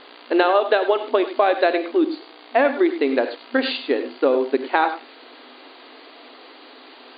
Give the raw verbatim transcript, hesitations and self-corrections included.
And now of that one point five, that includes everything that's Christian. So the Catholic